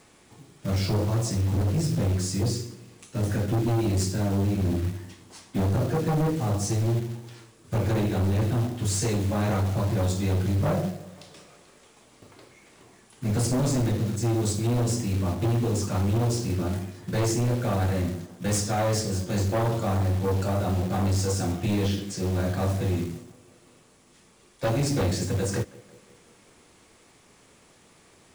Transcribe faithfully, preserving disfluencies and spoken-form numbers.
ar šo acīm izbeigsies, tad, kad tu ieies tēva līmenī. Jo tad, kad tev ir acīm par garīgām lietām, tu sevi vairāk pakļaus Dieva gribai. Un tas nozīmē, ka tu dzīvos mīlestībā, bībeliskā mīlestībā, bez iekārēm, bez kaisles, bez baudkārēm, ko kādā no kā mēs esam bieži cilvēku atkarīgi. Tad izbeigsies, tāpēc, ka